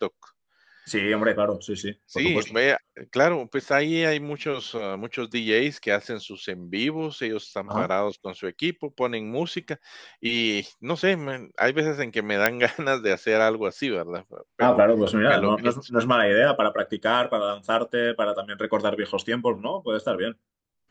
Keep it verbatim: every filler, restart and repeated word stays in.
TikTok. Sí, hombre, claro, sí, sí. Sí, vea, claro, pues ahí hay muchos, uh, muchos D Js que hacen sus en vivos, ellos están Ajá. parados con su equipo, ponen música y no sé, me, hay veces en que me dan ganas de hacer algo así, ¿verdad? Pero, ah, claro, pues mira, no, no, es, no es mala idea para practicar, para lanzarte, para también recordar viejos tiempos, ¿no? Puede estar bien.